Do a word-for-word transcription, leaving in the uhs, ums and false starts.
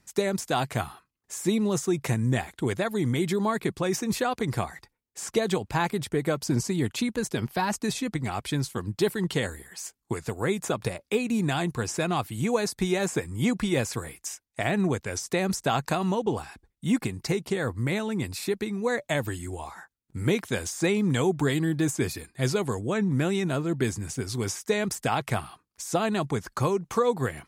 Stamps dot com. Seamlessly connect with every major marketplace and shopping cart. Schedule package pickups and see your cheapest and fastest shipping options from different carriers, with rates up to eighty-nine percent off U S P S and U P S rates. And with the Stamps dot com mobile app, you can take care of mailing and shipping wherever you are. Make the same no-brainer decision as over one million other businesses with Stamps dot com. Sign up with code PROGRAM